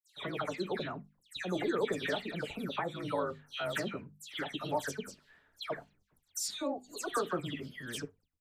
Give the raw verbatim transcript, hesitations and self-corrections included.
And you'll have a huge open now. And the way you're open is you're actually end up paying the five million dollars uh, ransom to actually unlock the system. Okay. So, let's start from the beginning here.